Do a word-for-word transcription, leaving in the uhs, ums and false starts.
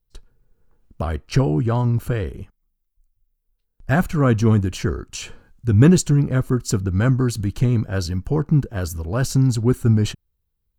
by Cho Yong Fei. After I joined the church, the ministering efforts of the members became as important as the lessons with the mission.